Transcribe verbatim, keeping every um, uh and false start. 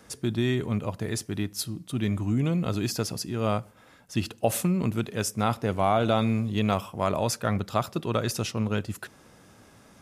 S P D und auch der S P D zu, zu den Grünen? Also ist das aus Ihrer Sicht offen und wird erst nach der Wahl dann je nach Wahlausgang betrachtet oder ist das schon relativ klar?